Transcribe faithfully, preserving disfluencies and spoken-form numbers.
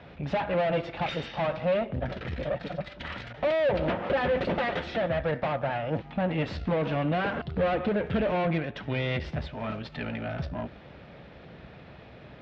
exactly where I need to cut this pipe here. Oh, satisfaction, everybody. Plenty of splodge on that. Right, give it, put it on, give it a twist. That's what I always do anyway, that's my...